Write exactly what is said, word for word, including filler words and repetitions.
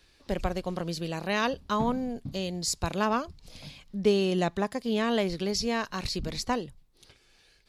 per part de Compromís Vila-real, on ens parlava de la placa que hi ha a l'església arxiprestal.